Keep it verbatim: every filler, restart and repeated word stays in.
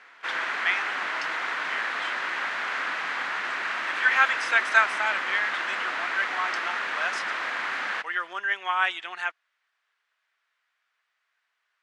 If you're having sex outside of marriage and then you're wondering why you're not blessed, or you're wondering why you don't have